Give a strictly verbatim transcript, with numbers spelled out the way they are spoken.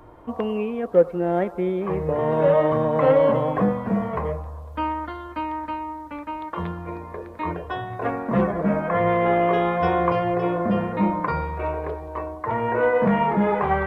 ตรงนี้โปรดเงยปีบอก